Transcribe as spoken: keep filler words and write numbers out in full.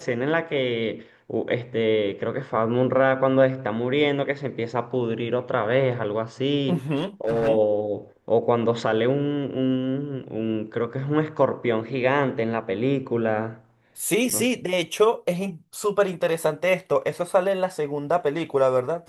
escena en la que u- este, creo que Fat Munra cuando está muriendo, que se empieza a pudrir otra vez, algo así. Ujú, ujú. O, o cuando sale un, un, un- creo que es un escorpión gigante en la película. Sí, No sí, sé. de hecho es in- súper interesante esto. Eso sale en la segunda película, ¿verdad?